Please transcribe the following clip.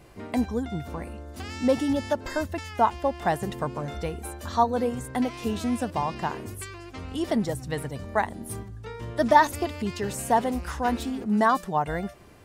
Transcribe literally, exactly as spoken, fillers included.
and gluten-free, making it the perfect thoughtful present for birthdays, holidays, and occasions of all kinds, even just visiting friends. The basket features seven crunchy, mouth-watering